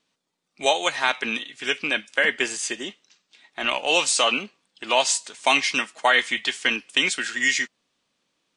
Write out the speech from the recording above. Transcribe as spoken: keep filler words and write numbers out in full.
What would happen if you lived in a very busy city and all of a sudden you lost the function of quite a few different things which were usually